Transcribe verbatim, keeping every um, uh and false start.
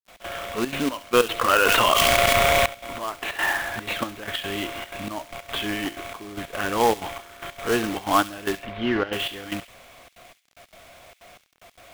Well, this is my first prototype, but this one's actually not too good at all. The reason behind that is the gear ratio in